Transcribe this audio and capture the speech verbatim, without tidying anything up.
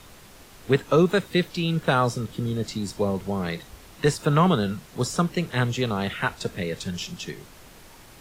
With over fifteen thousand communities worldwide, this phenomenon was something Angie and I had to pay attention to.